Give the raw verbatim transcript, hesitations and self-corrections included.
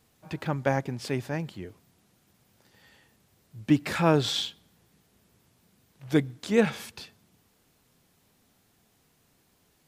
to come back and say thank you. Because the gift